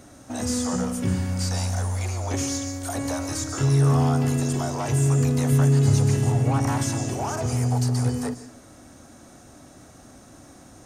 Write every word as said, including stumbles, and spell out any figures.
It's sort of saying, I really wish I'd done this earlier on because my life would be different. And so people want, actually want to be able to do it.